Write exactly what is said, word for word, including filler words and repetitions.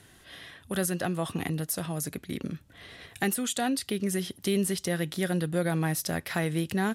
oder sind am Wochenende zu Hause geblieben. Ein Zustand, gegen sich, den sich der regierende Bürgermeister Kai Wegner